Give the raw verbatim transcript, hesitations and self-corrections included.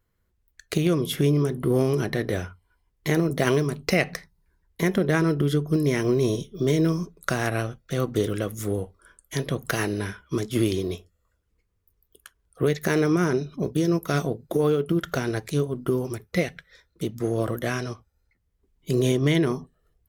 ki yomcwiny madwong adada. En odange matek, ento dano ducu guniang ni meno kara pe obedo labwor, ento kana ma jwini. Rwed kana man obino ka ogoyo dut kana ki odo matek pi bworo dano. I nge meno